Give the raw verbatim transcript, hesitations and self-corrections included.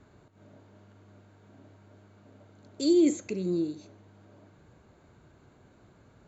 искренний